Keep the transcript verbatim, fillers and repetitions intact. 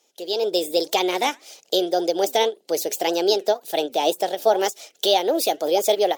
que vienen desde el Canadá, en donde muestran pues su extrañamiento frente a estas reformas que anuncian podrían ser viola,